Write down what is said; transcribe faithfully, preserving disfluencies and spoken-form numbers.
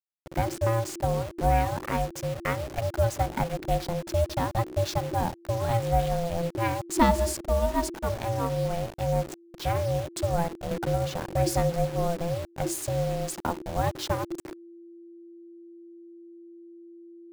Next milestone, Braille I T and Inclusive Education teacher Letitia Burke, who is visually impaired, says the school has come a long way in its journey toward inclusion, recently holding a series of workshops